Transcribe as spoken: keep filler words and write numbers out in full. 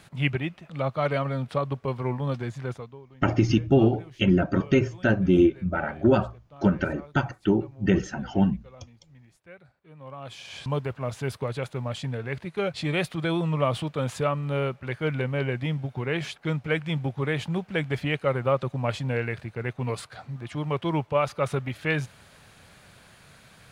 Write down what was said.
Participó en la protesta de Baraguá contra el Pacto del Zanjón. În oraș mă deplasez cu această mașină electrică și restul de unu la sută înseamnă plecările mele din București. Când plec din București, nu plec de fiecare dată cu mașină electrică, recunosc. Deci următorul pas ca să bifez